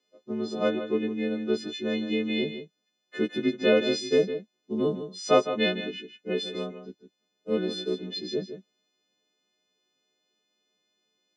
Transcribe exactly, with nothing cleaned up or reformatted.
Aklımız alkolün yanında seçilen yemeği kötü bir tercihse bunu satmayan bir restorandır. Öyle söyleyeyim size.